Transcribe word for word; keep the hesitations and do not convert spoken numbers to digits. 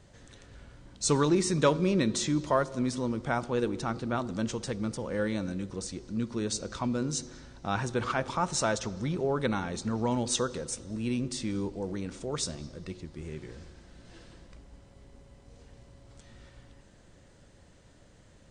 So releasing dopamine in two parts of the mesolimbic pathway that we talked about, the ventral tegmental area and the nucleus, nucleus accumbens, uh, has been hypothesized to reorganize neuronal circuits leading to or reinforcing addictive behavior.